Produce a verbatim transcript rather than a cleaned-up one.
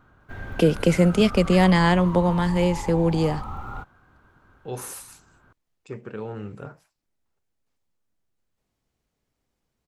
que, que sentías que te iban a dar un poco más de seguridad? Uf, qué pregunta.